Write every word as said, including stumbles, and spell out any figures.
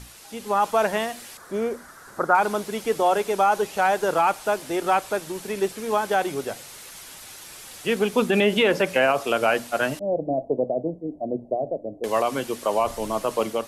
चित वहाँ पर हैं कि प्रधानमंत्री के दौरे के बाद शायद रात तक, देर रात तक दूसरी लिस्ट भी वहाँ जारी हो जाए। जी बिल्कुल दिनेश जी, ऐसे कयास लगाए जा रहे हैं। और मैं आपको बता दूं कि अमित शाह का दंतेवाड़ा में जो प्रवास होना था परिवर्तन